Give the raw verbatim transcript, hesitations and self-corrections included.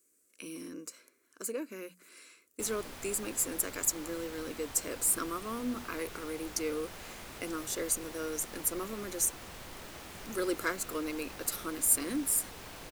And I was like, okay, these are all, these make sense. I got some really, really good tips. Some of them I already do, and I'll share some of those, and some of them are just really practical and they make a ton of sense.